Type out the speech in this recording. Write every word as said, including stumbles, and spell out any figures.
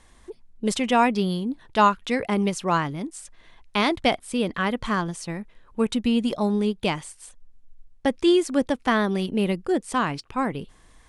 Mister Jardine, Doctor and Miss Rylance, Aunt Betsy and Ida Palliser were to be the only guests. But these with the family made a good-sized party.